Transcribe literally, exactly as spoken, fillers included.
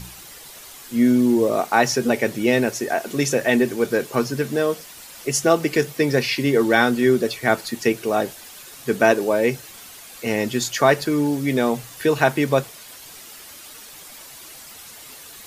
you, uh, I said like at the end, at, at least I ended with a positive note. It's not because things are shitty around you that you have to take life the bad way, and just try to, you know, feel happy about